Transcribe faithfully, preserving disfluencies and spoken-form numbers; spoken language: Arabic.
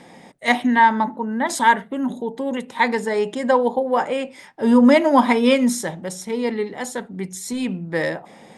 احنا ما كناش عارفين خطورة حاجة زي كده، وهو ايه، يومين وهينسى، بس هي للأسف بتسيب